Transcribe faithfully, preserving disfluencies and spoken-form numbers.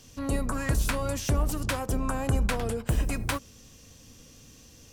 Ніби існує, щоб завдати мені болю. І